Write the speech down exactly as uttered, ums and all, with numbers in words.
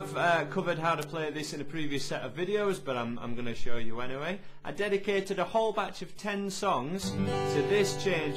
I've uh, covered how to play this in a previous set of videos, but I'm, I'm going to show you anyway. I dedicated a whole batch of ten songs to this change